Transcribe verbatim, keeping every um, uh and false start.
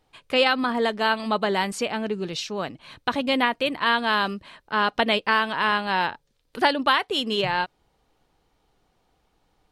Kaya mahalagang mabalanse ang regulasyon. Pakinggan natin ang um, uh, panay ang ang uh, talumpati ni uh,